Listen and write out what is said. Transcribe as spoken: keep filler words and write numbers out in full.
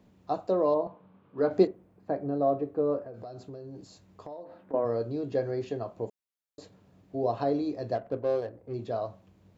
After all, rapid technological advancements call for a new generation of professionals who are highly adaptable and agile.